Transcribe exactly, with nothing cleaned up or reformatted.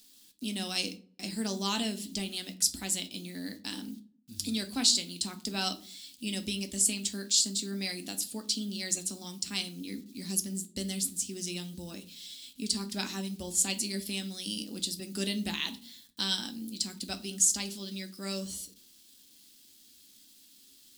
you know, I, I heard a lot of dynamics present in your um, mm-hmm. in your question. You talked about, you know, being at the same church since you were married. That's fourteen years. That's a long time. Your your husband's been there since he was a young boy. You talked about having both sides of your family, which has been good and bad. Um, you talked about being stifled in your growth.